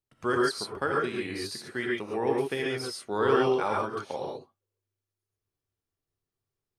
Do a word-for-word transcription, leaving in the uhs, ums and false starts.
bricks were partly used to create the world-famous Royal Albert Hall.